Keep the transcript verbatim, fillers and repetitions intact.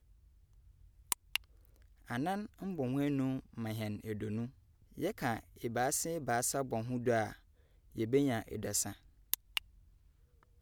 Anan mbɔ ho enum ma hɛn eduonu. Yɛka ebaasa ebaasa bɔ ho do a, yɛbenya eduasa.